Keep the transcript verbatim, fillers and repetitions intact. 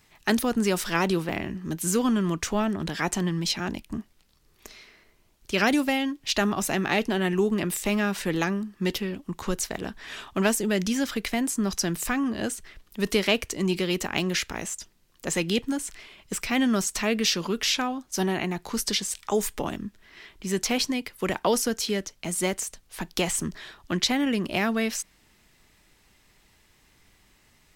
antworten sie auf Radiowellen mit surrenden Motoren und ratternden Mechaniken. Die Radiowellen stammen aus einem alten analogen Empfänger für Lang-, Mittel- und Kurzwelle. Und was über diese Frequenzen noch zu empfangen ist, wird direkt in die Geräte eingespeist. Das Ergebnis ist keine nostalgische Rückschau, sondern ein akustisches Aufbäumen. Diese Technik wurde aussortiert, ersetzt, vergessen und Channeling Airwaves